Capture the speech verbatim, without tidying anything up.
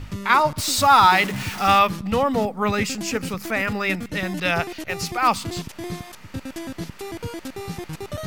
outside of normal relationships with family and and, uh, and spouses.